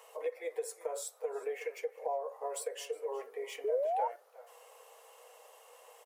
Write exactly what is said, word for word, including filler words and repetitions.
publicly discuss the relationship or her sexual orientation at the time.